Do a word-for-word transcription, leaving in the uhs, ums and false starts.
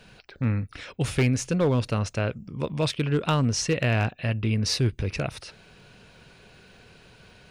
Mm. Och finns det någonstans där, vad, vad skulle du anse är, är din superkraft?